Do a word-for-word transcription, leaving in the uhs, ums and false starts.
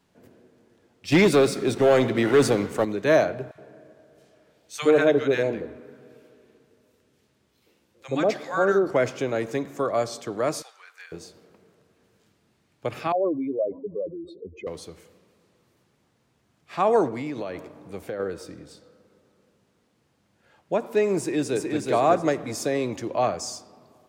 Jesus is going to be risen from the dead, so it had a good ending. The much harder question, I think, for us to wrestle with is, but how are we like the brothers of Joseph? How are we like the Pharisees? What things is it that God might be saying to us